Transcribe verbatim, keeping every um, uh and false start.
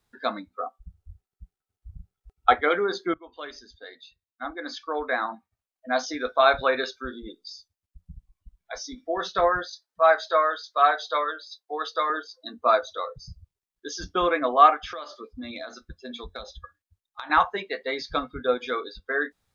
coming from. I go to his Google Places page, and I'm going to scroll down, and I see the five latest reviews. I see four stars, five stars, five stars, four stars, and five stars. This is building a lot of trust with me as a potential customer. I now think that Dave's Kung Fu Dojo is a very